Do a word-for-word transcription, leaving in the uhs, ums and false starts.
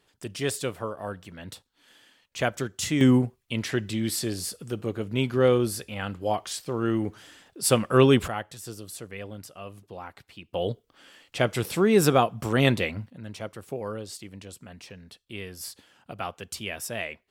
the gist of her argument. Chapter two introduces the Book of Negroes and walks through some early practices of surveillance of Black people. Chapter three is about branding, and then chapter four, as Stephen just mentioned, is about the T S A.